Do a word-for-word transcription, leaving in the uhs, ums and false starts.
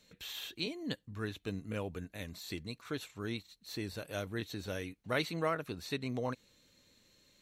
In Brisbane, Melbourne and Sydney, Chris Reese is, uh, Reese is a racing rider for the Sydney Morning.